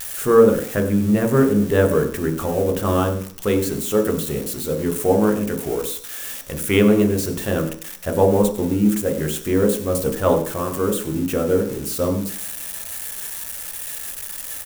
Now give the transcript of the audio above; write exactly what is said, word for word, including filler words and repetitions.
Further, have you never endeavored to recall the time, place, and circumstances of your former intercourse, and failing in this attempt, have almost believed that your spirits must have held converse with each other in some